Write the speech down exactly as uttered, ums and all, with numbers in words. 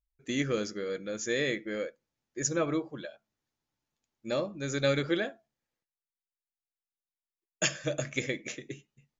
Tijos, weón, no sé, weón. Es una brújula, ¿no? ¿No es una brújula? Ok, ok.